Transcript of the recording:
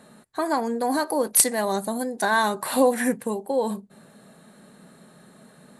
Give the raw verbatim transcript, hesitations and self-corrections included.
항상 운동하고 집에 와서 혼자 거울을 보고